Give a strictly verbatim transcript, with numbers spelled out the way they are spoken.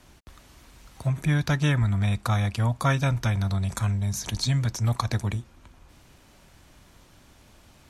コンピュータゲームのメーカーや業界団体などに関連する人物のカテゴリー。